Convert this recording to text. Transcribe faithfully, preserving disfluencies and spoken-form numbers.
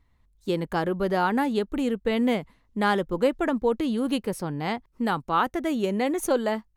எனக்கு அறுபது ஆனா எப்படி இருப்பேன்னு நாலு புகைப்படம் போட்டு யூகிக்க சொன்னேன். நான் பார்த்ததை என்னன்னு சொல்ல?